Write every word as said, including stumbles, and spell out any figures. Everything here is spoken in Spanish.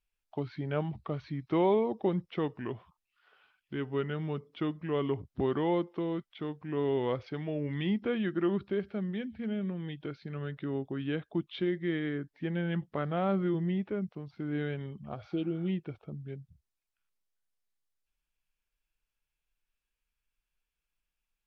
cocinamos casi todo con choclo. Le ponemos choclo a los porotos, choclo, hacemos humita. Yo creo que ustedes también tienen humita, si no me equivoco. Ya escuché que tienen empanadas de humita, entonces deben hacer humitas también.